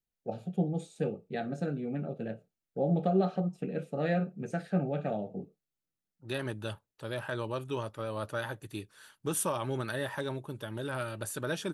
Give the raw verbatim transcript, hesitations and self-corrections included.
وحطيتهم نص سوا، يعني مثلا يومين او ثلاثه، واقوم مطلع حاطط في الاير فراير مسخن وواكل على طول. جامد ده، طريقة حلوة برضه وهت- وهتريحك كتير. بص، هو عموما أي حاجة ممكن تعملها، بس بلاش